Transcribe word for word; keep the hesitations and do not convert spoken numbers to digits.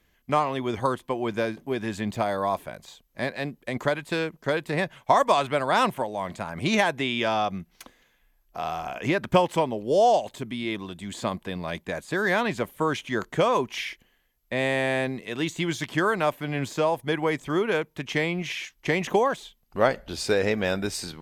not only with Hurts but with uh, with his entire offense. And and and credit to credit to him. Harbaugh's been around for a long time. He had the um, uh, he had the pelts on the wall to be able to do something like that. Sirianni's a first year coach, and at least he was secure enough in himself midway through to to change change course. Right. Just say, hey man, this is